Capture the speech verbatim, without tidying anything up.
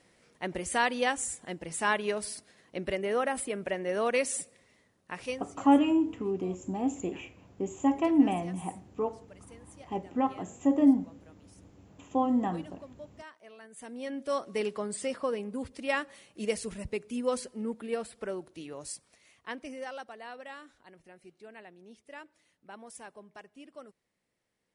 a empresarias, a empresarios, emprendedoras y emprendedores, agencias. According to this message, the second man had broke, had blocked a certain phone number. Hoy nos convoca el lanzamiento del Consejo de Industria y de sus respectivos núcleos productivos. Antes de dar la palabra a nuestra anfitriona, la ministra, vamos a compartir con ustedes